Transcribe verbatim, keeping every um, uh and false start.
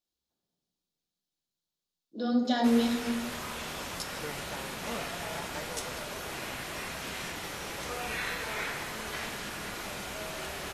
ดวงจันทร์ไงดวงจันทร์เออ